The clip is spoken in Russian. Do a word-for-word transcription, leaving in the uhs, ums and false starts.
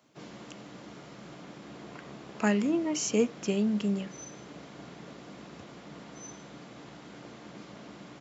полина сеть деньгине